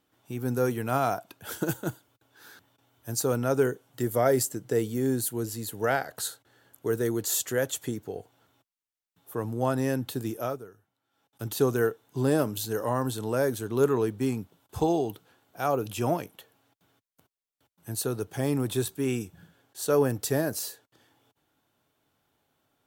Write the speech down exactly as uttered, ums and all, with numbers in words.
even though you're not. And so another device that they used was these racks where they would stretch people from one end to the other until their limbs, their arms and legs are literally being pulled out of joint. And so the pain would just be so intense.